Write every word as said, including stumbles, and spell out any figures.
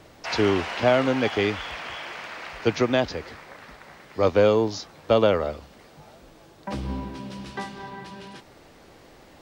to Karen and Nicky, the dramatic Ravel's Bolero.